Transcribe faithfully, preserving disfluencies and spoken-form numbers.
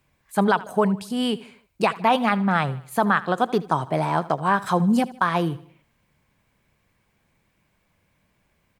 สำหรับคนที่อยากได้งานใหม่สมัครแล้วก็ติดต่อไปแล้วแต่ว่าเขาเงียบไป